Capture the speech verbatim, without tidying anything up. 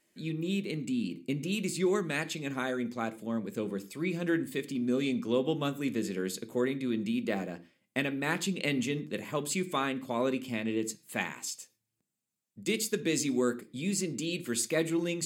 You need Indeed. Indeed is your matching and hiring platform with over three hundred fifty million global monthly visitors, according to Indeed data, and a matching engine that helps you find quality candidates fast. Ditch the busy work. Use Indeed for scheduling,